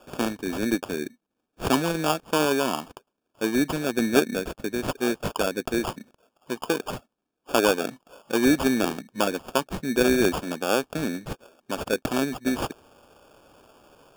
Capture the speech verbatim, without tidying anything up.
point is indicated. Someone not far aloft, a region of inertness to this Earth's gravitation, persists. However, a region known by the flux and derivation of our themes must at times do so.